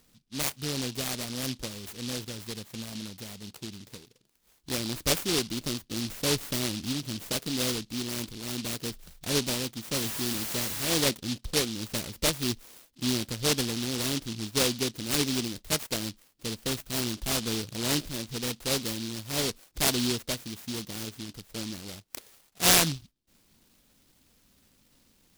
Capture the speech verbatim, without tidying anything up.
not doing their job on one place, and those guys did a phenomenal job, including Tatum. Yeah, and especially with defense being so sound, even from secondary to D-line to linebackers, everybody, like you said, is doing their job. How, like, important is that, especially, you know, to hold the Lenoir line team, who's very good, to not even getting a touchdown for the first time in probably a long time for their program. You know, how proud are you, especially to see your guys, you know, perform that well? Um,